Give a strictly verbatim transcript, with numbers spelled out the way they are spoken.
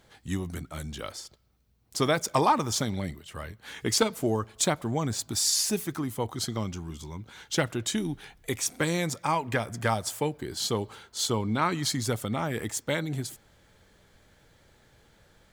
you have been unjust. So that's a lot of the same language, right? Except for chapter one is specifically focusing on Jerusalem. Chapter two expands out God, God's focus. So, so now you see Zephaniah expanding his